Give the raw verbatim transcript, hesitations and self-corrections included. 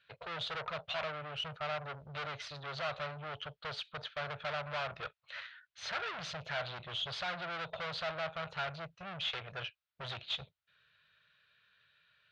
Konser o kadar para veriyorsun falan diyor. Gereksiz diyor. Zaten YouTube'da, Spotify'da falan var diyor. Sen hangisini tercih ediyorsun? Sence böyle konserler falan tercih ettiğin bir şey midir müzik için?